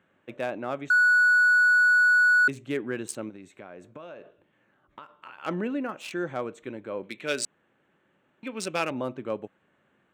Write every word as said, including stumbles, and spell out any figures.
like that, and obviously is get rid of some of these guys. But I, I'm really not sure how it's going to go, because I think it was about a month ago before